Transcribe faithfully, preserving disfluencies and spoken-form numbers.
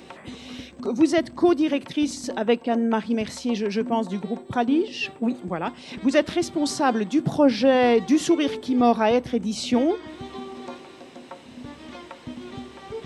Vous êtes co-directrice avec Anne-Marie Mercier, je, je pense, du groupe Pralige. Oui. Voilà. Vous êtes responsable du projet Du sourire qui mord à être édition.